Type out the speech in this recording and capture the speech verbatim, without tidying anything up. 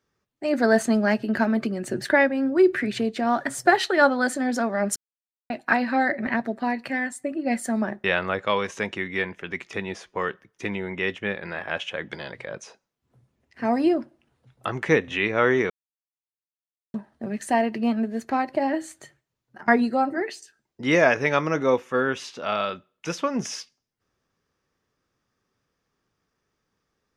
Thank you for listening, liking, commenting, and subscribing. We appreciate y'all, especially all the listeners over on Spotify, iHeart, and Apple Podcasts. Thank you guys so much. Yeah, and like always, thank you again for the continued support, the continued engagement, and the hashtag Banana Cats. How are you? I'm good, G. How are you? I'm excited to get into this podcast. Are you going first? Yeah, I think I'm going to go first. Uh, this one's